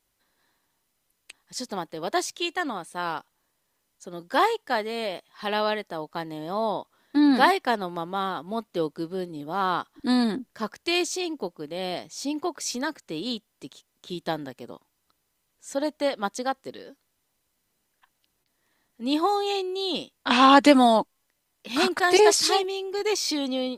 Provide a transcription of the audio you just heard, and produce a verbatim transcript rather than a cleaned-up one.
ちょっと待って、私聞いたのはさ、その外貨で払われたお金を、うん、外貨のまま持っておく分には、うん、確定申告で申告しなくていいって聞いたんだけど、それって間違ってる？日本円にあーでも変換したタイミングで収入